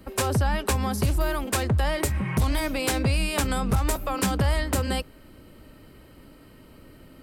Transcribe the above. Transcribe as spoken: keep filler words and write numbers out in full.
Pasar como si fuera un cuartel, un Airbnb o nos vamos pa' un hotel donde